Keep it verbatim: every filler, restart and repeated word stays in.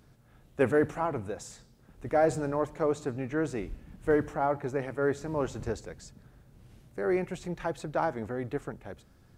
They're very proud of this. The guys in the north coast of New Jersey, very proud because they have very similar statistics. Very interesting types of diving, very different types.